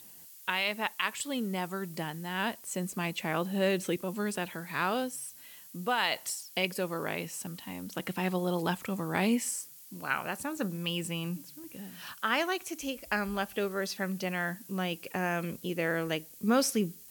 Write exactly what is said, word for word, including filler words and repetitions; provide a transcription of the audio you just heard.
I have actually never done that since my childhood sleepovers at her house, but eggs over rice sometimes. Like if I have a little leftover rice. Wow, that sounds amazing. It's really good. I like to take um, leftovers from dinner, like um, either like mostly